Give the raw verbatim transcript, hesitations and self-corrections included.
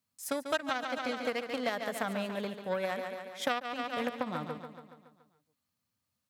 Super മാർക്കറ്റിൽ തിരക്കില്ലാത്ത സമയങ്ങളിൽ പോയാൽ ഷോപ്പിംഗ് എളുപ്പമാകും.